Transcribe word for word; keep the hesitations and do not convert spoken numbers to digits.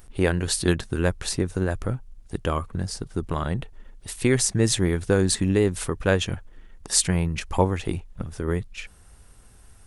He understood the leprosy of the leper, the darkness of the blind, the fierce misery of those who live for pleasure, the strange poverty of the rich.